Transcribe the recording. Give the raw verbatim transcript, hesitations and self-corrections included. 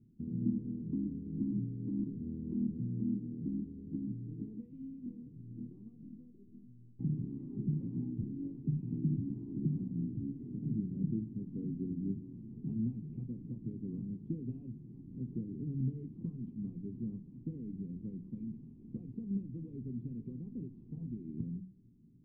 Very good, very quaint. Right, seven minutes away from ten o'clock. I bet it's foggy and